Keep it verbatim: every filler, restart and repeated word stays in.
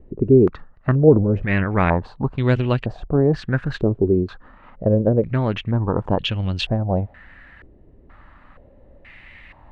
At the gate, and Mortimer's man arrives, looking rather like a spurious Mephistopheles, and an unacknowledged member of that gentleman's family.